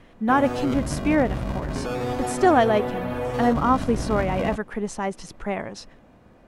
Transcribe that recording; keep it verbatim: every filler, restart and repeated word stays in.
Not a kindred spirit, of course, but still I like him, and I'm awfully sorry I ever criticized his prayers.